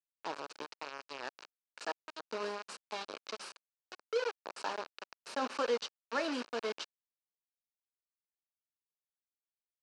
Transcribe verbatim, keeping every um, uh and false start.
Some footage, rainy footage.